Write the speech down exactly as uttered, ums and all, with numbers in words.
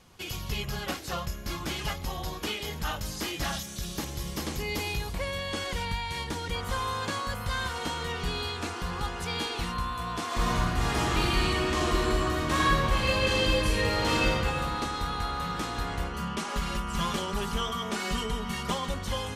힘을 합쳐 우리가 통일합시다. 그래요 그래 우리 서로 싸울 이유 없지요. 미움만 비추던 서로를 향 검은 총